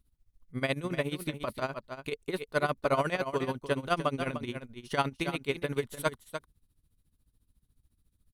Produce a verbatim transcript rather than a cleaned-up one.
ਮੈਨੂੰ ਨਹੀਂ ਸੀ ਪਤਾ ਕਿ ਇਸ ਤਰ੍ਹਾਂ ਪ੍ਰਾਹੁਣਿਆਂ ਕੋਲੋਂ ਚੰਦਾ ਮੰਗਣ ਦੀ ਸ਼ਾਂਤੀ ਨਿਕੇਤਨ ਵਿੱਚ ਸਖਤ